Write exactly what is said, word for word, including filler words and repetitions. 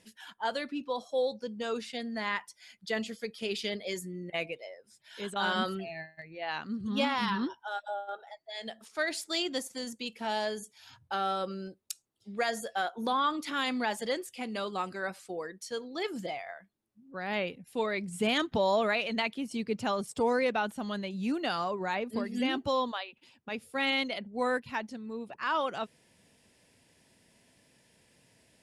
Other people hold the notion that gentrification is negative. Is unfair, um, yeah. Mm-hmm. Yeah. Mm-hmm. Um, and then firstly, this is because um, res uh, longtime residents can no longer afford to live there. Right. For example, right. In that case, you could tell a story about someone that you know, right? For mm-hmm. example, my my friend at work had to move out of